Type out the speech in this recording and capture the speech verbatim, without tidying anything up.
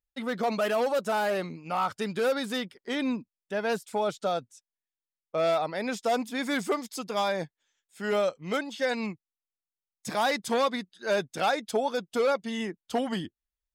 Willkommen bei der Overtime nach dem Derby-Sieg in der Westvorstadt. Äh, am Ende stand wie viel? fünf zu drei für München. Drei, Torbi, äh, drei Tore Derby Tobi.